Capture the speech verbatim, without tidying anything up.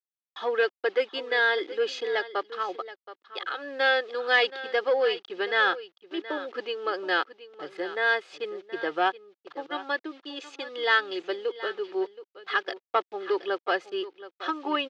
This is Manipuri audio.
ꯍꯧꯔꯛꯄꯗꯒꯤꯅ ꯂꯣꯏꯁꯤꯜꯂꯛꯄ ꯐꯥꯎꯕ ꯌꯥꯝꯅ ꯅꯨꯡꯉꯥꯏꯈꯤꯗꯕ ꯑꯣꯏꯈꯤꯕꯅ ꯃꯤꯄꯨꯝ ꯈꯨꯗꯤꯡꯃꯛꯅ ꯐꯖꯅ ꯁꯤꯟꯈꯤꯗꯕ ꯊꯧꯔꯝ ꯑꯗꯨꯒꯤ ꯁꯤꯟ ꯂꯥꯡꯂꯤꯕ ꯂꯨꯞ ꯑꯗꯨꯕꯨ ꯊꯥꯒꯠꯄ ꯐꯣꯡꯗꯣꯛꯂꯛꯄ ꯑꯁꯤ ꯍꯪꯒꯣꯏ